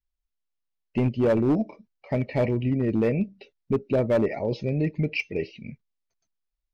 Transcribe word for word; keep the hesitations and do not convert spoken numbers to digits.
Den Dialog kann Caroline Lent mittlerweile auswendig mitsprechen.